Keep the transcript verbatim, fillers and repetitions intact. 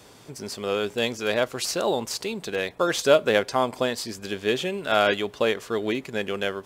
and some of the other things that they have for sale on Steam today. First up, they have Tom Clancy's The Division. Uh, you'll play it for a week and then you'll never